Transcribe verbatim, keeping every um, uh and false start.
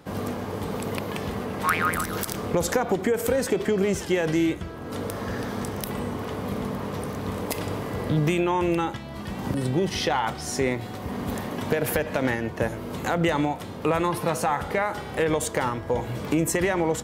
Lo scappo più è fresco e più rischia di, di non sgusciarsi perfettamente. Abbiamo la nostra sacca e lo scampo. Inseriamo lo